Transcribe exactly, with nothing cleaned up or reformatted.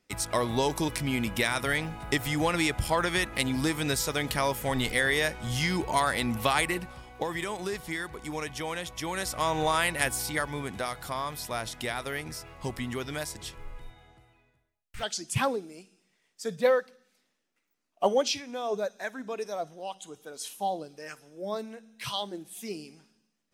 It's our local community gathering. If you want to be a part of it and you live in the Southern California area, you are invited. Or if you don't live here but you want to join us, join us online at c r movement dot com slash gatherings. Hope you enjoy the message. Actually telling me, he said, Derek, I want you to know that everybody that I've walked with that has fallen, they have one common theme,